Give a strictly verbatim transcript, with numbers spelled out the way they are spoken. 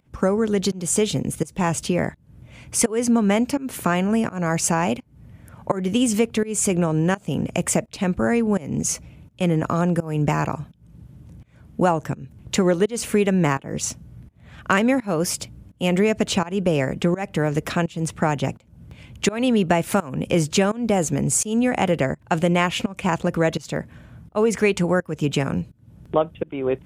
pro-religion decisions this past year. So is momentum finally on our side? Or do these victories signal nothing except temporary wins in an ongoing battle? Welcome to Religious Freedom Matters. I'm your host, Andrea Picciotti-Bayer, Director of the Conscience Project. Joining me by phone is Joan Desmond, Senior Editor of the National Catholic Register. Always great to work with you, Joan. Love to be with